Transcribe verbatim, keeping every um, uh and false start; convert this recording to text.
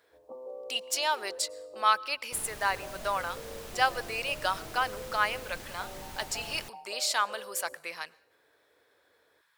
ਟੀਚਿਆਂ ਵਿੱਚ ਮਾਰਕੀਟ ਹਿੱਸੇਦਾਰੀ ਵਧਾਉਣਾ ਜਾਂ ਵਧੇਰੇ ਗਾਹਕਾਂ ਨੂੰ ਕਾਇਮ ਰੱਖਣਾ ਅਜਿਹੇ ਉਦੇਸ਼ ਸ਼ਾਮਲ ਹੋ ਸਕਦੇ ਹਨ।